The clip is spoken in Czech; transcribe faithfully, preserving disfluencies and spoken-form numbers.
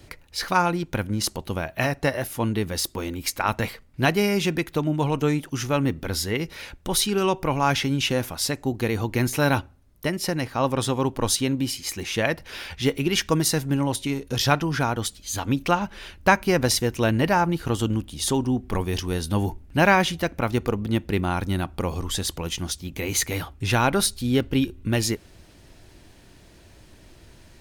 schválí první spotové E T F fondy ve Spojených státech. Naděje, že by k tomu mohlo dojít už velmi brzy, posílilo prohlášení šéfa seku Garyho Genslera. Ten se nechal v rozhovoru pro C N B C slyšet, že i když komise v minulosti řadu žádostí zamítla, tak je ve světle nedávných rozhodnutí soudů prověřuje znovu. Naráží tak pravděpodobně primárně na prohru se společností Grayscale. Žádostí je prý mezi